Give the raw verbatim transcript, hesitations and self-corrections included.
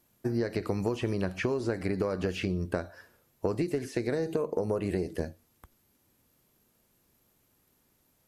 Maglia che con voce minacciosa gridò a Giacinta: «O dite il segreto o morirete».